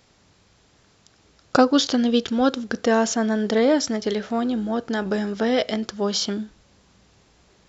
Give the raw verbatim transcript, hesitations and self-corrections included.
как установить мод в gta san andreas на телефоне мод на бэ эм вэ энд восемь